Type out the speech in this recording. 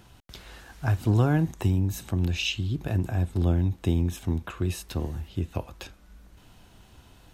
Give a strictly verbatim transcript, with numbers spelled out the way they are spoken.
I've learned things from the sheep and I've learned things from Crystal, he thought.